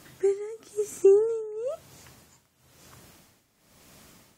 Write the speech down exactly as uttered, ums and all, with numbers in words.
Espera que sim, neném.